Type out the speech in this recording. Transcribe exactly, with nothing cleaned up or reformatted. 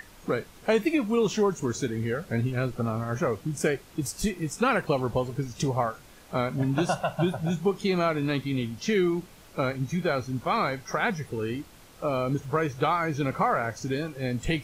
Right. I think if Will Shortz were sitting here, and he has been on our show, he'd say it's too, it's not a clever puzzle because it's too hard. Uh, I mean, this, this this book came out in nineteen eighty-two. Uh, in two thousand five, tragically, uh, Mister Price dies in a car accident and takes